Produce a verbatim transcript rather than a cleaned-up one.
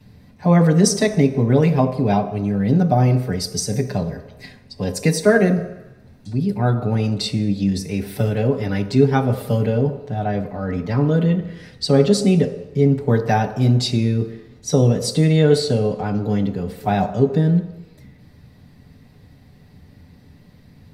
However, this technique will really help you out when you're in the bind for a specific color. So let's get started. We are going to use a photo, and I do have a photo that I've already downloaded. So I just need to import that into Silhouette Studio. So I'm going to go File, Open.